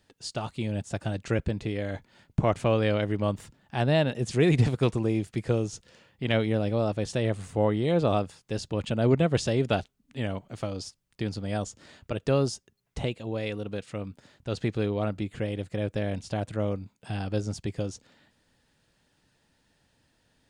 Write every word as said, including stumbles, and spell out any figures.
stock units that kind of drip into your portfolio every month. And then it's really difficult to leave because, you know, you're like, well, if I stay here for four years, I'll have this much. And I would never save that, you know, if I was doing something else. But it does take away a little bit from those people who want to be creative, get out there and start their own uh, business, because